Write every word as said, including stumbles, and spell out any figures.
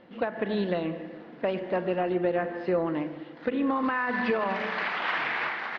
cinque aprile, festa della liberazione, primo maggio